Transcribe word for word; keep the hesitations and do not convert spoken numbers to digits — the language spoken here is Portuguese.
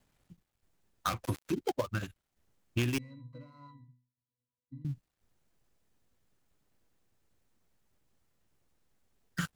Ah, continua, né? Ele entra.